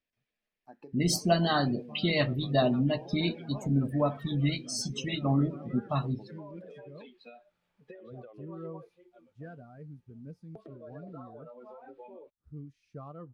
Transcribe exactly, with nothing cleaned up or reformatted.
L'esplanade Pierre-Vidal-Naquet est une voie privée située dans le de Paris.